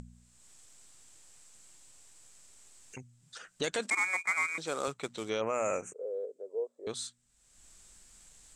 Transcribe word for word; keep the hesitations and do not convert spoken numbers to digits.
Ya que tú mencionabas que estudiabas eh, negocios,